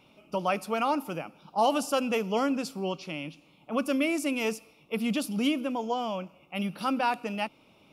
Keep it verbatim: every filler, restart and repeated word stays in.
the lights went on for them. All of a sudden, they learned this rule change. And what's amazing is, if you just leave them alone and you come back the next